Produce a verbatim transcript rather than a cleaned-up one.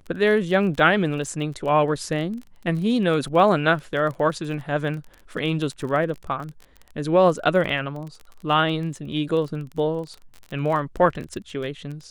But there's young Diamond listening to all we're saying, and he knows well enough there are horses in heaven for angels to ride upon, as well as other animals, lions and eagles and bulls, and more important situations.